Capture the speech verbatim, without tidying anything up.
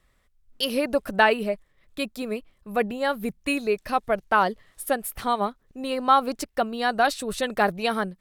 ਇਹ ਦੁਖਦਾਈ ਹੈ ਕੀ ਕਿਵੇਂ ਵੱਡੀਆਂ ਵਿੱਤੀ ਲੇਖਾ ਪੜਤਾਲ ਸੰਸਥਾਵਾਂ ਨਿਯਮਾਂ ਵਿੱਚ ਕਮੀਆਂ ਦਾ ਸ਼ੋਸ਼ਣ ਕਰਦੀਆਂ ਹਨ।